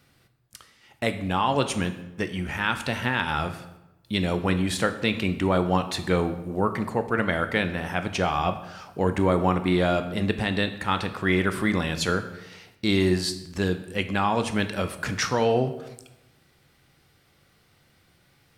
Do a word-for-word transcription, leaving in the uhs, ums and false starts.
acknowledgement that you have to have, you know, when you start thinking, do I want to go work in corporate America and have a job, or do I want to be an independent content creator, freelancer, is the acknowledgement of control